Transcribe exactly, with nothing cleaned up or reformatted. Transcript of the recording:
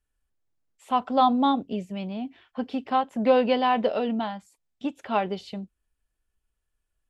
Saklanmam izmeni, hakikat gölgelerde ölmez. Git kardeşim.